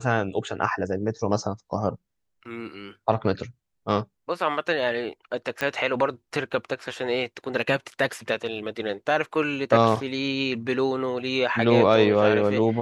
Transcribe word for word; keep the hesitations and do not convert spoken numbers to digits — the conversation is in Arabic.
مثلا اوبشن احلى زي المترو مثلا في القاهره. م-م. حرك مترو. اه. بص عامة يعني التاكسيات حلو برضه تركب تاكسي عشان ايه تكون ركبت التاكسي بتاعت المدينة. انت عارف كل تاكسي اه. ليه بلونه ليه لو حاجاته ومش ايوه ايوه عارف ايه. لو